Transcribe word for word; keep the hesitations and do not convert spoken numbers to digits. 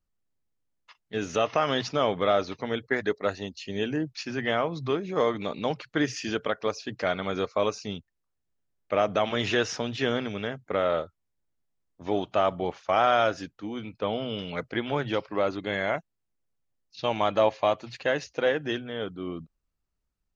Exatamente, não. O Brasil, como ele perdeu para a Argentina, ele precisa ganhar os dois jogos. Não, não que precisa para classificar, né? Mas eu falo assim, para dar uma injeção de ânimo, né? Para voltar à boa fase e tudo. Então, é primordial para o Brasil ganhar, somado ao fato de que é a estreia dele, né? Do,